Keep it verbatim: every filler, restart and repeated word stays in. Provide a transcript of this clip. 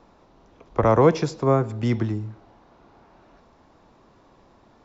пророчества в библии